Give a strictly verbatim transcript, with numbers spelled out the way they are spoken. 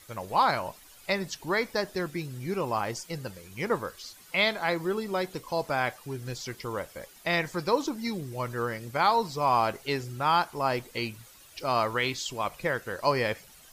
in a while, and it's great that they're being utilized in the main universe. And I really like the callback with Mister Terrific. And for those of you wondering, Val Zod is not like a uh, race swap character. Oh yeah, if,